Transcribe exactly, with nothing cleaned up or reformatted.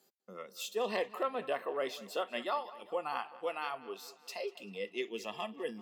Uh, still had Christmas decorations up. Now, y'all, when I when I was taking it, it was one hundred